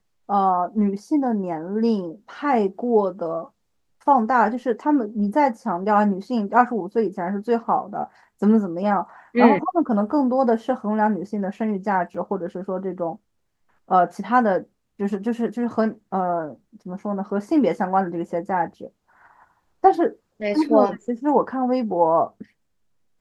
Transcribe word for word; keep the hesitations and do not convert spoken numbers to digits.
呃女性的年龄太过的放大，就是他们一再强调女性二十五岁以前是最好的，怎么怎么样，然后嗯他们可能更多的是衡量女性的生育价值，或者是说这种呃其他的，就是就是就是和呃怎么说呢，和性别相关的这些价值。但是但是没错。其实我看微博。